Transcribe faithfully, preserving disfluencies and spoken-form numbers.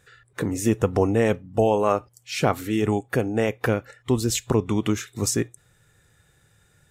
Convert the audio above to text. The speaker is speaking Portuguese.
Camiseta, boné, bola, chaveiro, caneca, todos esses produtos que você